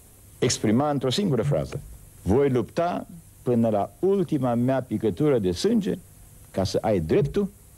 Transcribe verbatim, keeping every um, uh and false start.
exprima într-o singură frază: voi lupta până la ultima mea picătură de sânge ca să ai dreptul